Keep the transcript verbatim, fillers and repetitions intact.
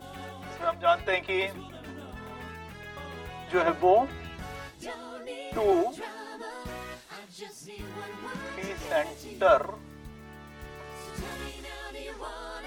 इसमें हम जानते हैं कि जो है वो टू थ्री सेंटर